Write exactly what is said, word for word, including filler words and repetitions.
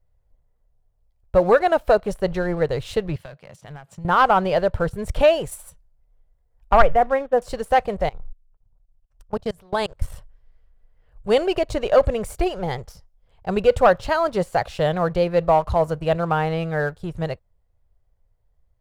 But we're going to focus the jury where they should be focused, and that's not on the other person's case. All right, that brings us to the second thing, which is length. When we get to the opening statement and we get to our challenges section, or David Ball calls it the undermining, or Keith Minnick,